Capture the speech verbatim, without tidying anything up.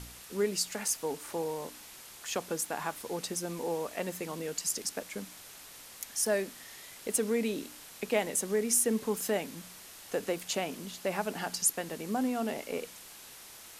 really stressful for shoppers that have autism or anything on the autistic spectrum. So it's a really, again, it's a really simple thing that they've changed. They haven't had to spend any money on it. It